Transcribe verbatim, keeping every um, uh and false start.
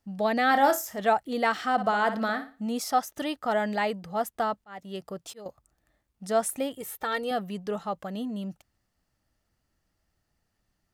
बनारस र इलाहाबादमा निशस्त्रीकरणलाई ध्वस्त पारिएको थियो, जसले स्थानीय विद्रोह पनि निम्त्यायो।